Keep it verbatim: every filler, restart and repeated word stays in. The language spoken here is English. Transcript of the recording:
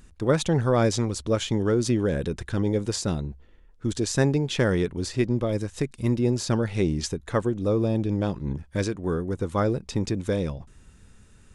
The western horizon was blushing rosy red at the coming of the sun, whose descending chariot was hidden by the thick Indian summer haze that covered lowland and mountain, as it were, with a violet-tinted veil.